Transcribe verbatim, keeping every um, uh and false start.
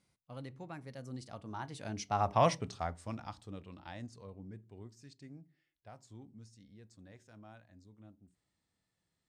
Eure Depotbank wird also nicht automatisch euren Sparerpauschbetrag von achthunderteins Euro mit berücksichtigen. Dazu müsst ihr zunächst einmal einen sogenannten